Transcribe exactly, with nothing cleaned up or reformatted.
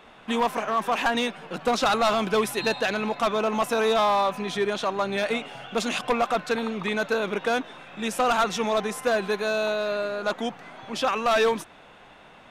اليوم فرحانين. غدا ان شاء الله غنبداو الاستعداد تاعنا للمقابله المصيريه في نيجيريا ان شاء الله النهائي باش نحققوا اللقب الثاني لمدينه بركان اللي صراحه الجمهور غادي يستاهل داك لا كوب وان شاء الله يوم